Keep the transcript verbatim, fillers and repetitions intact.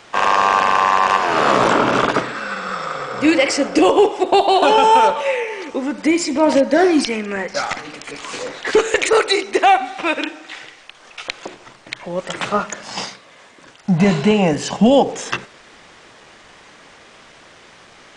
Dude, ik zit doof. Oh. Hoeveel decibel zou dat niet zijn, maat? Ja, niet te veel. Door die damper. What the fuck? Dit ding is hot.